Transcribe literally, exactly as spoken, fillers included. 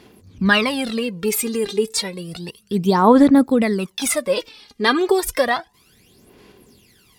ಮಳೆ ಇರಲಿ, ಬಿಸಿಲಿರಲಿ, ಚಳಿ ಇರಲಿ, ಇದ್ಯಾವುದನ್ನು ಕೂಡ ಲೆಕ್ಕಿಸದೆ ನಮಗೋಸ್ಕರ